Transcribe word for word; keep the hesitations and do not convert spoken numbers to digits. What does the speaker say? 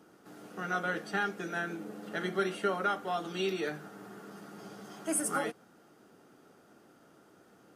for another attempt, and then everybody showed up, all the media. This is right.